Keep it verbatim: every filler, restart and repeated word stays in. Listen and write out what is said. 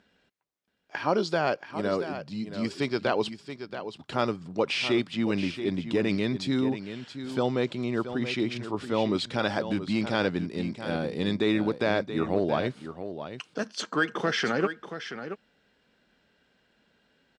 How does that, how you know, that, do you, you know, do you think that that was, you think that that was kind of what shaped you into, into getting into, getting into filmmaking and your appreciation for film is kind of being kind of in, in, uh, inundated with that your whole life, your whole life? That's a great question. I don't, great question. I don't.